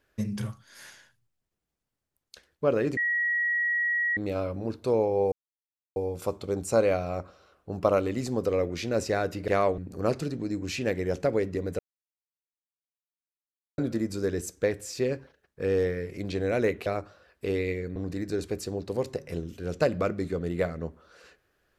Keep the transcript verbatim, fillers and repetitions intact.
dentro. Guarda, io ti mi ha molto fatto pensare a un parallelismo tra la cucina asiatica e a un, un altro tipo di cucina che in realtà poi è diametralmente utilizzo delle spezie eh, in generale che ha eh, un utilizzo delle spezie molto forte è in realtà il barbecue americano.